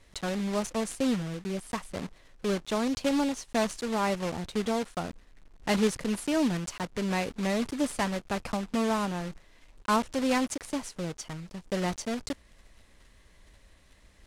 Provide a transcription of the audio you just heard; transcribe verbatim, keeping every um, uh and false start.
Tony was Orsino, the assassin, who had joined him on his first arrival at Udolpho, and whose concealment had been made known to the Senate by Count Morano, after the unsuccessful attempt of the latter to